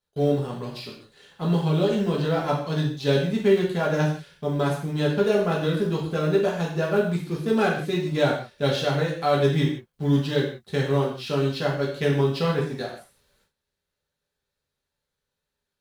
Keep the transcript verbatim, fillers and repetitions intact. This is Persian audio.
قوم همراه شد. اما حالا این ماجرا ابعاد جدیدی پیدا کرده است و مسمومیت‌ها در مدارس دخترانه به حداقل بیست و سه مدرسه دیگر در شهرهای اردبیل، بروجرد، تهران، شاهینشهر و کرمانشاه رسیده است.